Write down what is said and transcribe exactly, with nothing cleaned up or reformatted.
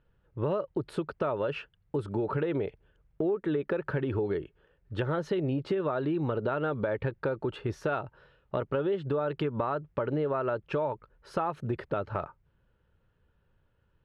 वह उत्सुकतावश उस गोखड़े में ओट लेकर खड़ी हो गई, जहाँ से नीचे वाली मर्दाना बैठक का कुछ हिस्सा और प्रवेश द्वार के बाद पड़ने वाला चौक साफ दिखता था।